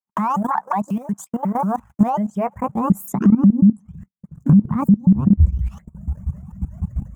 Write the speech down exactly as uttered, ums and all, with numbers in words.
I want like you to raise your purpose.